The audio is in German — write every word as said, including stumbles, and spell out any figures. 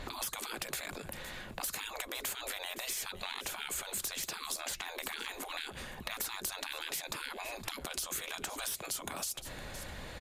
ausgeweitet werden. Das Kerngebiet von Venedig hat nur etwa fünfzigtausend ständige Einwohner. Derzeit sind an manchen Tagen doppelt so viele Touristen zu Gast.